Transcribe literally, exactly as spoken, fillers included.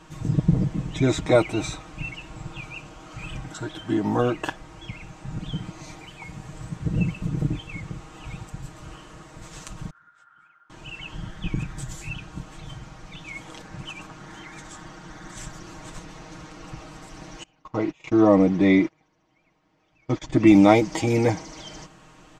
Just got this, looks like to be a Merc. Quite sure on a date. Looks to be nineteen